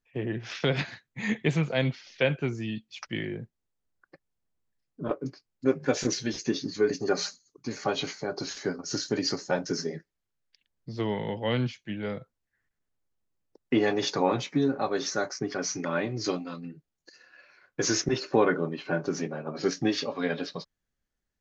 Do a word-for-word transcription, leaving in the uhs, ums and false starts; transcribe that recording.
Hilfe. Ist es ein Fantasy-Spiel? Ja, d- Das ist wichtig. Ich will dich nicht auf die falsche Fährte führen. Das ist wirklich so Fantasy. So, Rollenspiele. Eher nicht Rollenspiel, aber ich sag's nicht als Nein, sondern es ist nicht vordergründig Fantasy, nein, aber es ist nicht auf Realismus.